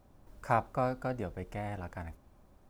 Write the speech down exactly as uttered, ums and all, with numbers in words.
ครับก็ก็เดี๋ยวไปแก้แล้วกัน